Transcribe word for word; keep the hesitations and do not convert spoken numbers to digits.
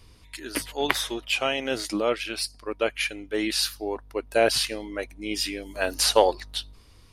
It is also China's largest production base for potassium, magnesium, and salt.